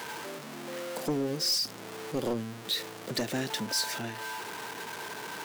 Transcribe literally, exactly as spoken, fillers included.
Groß, rund und erwartungsvoll.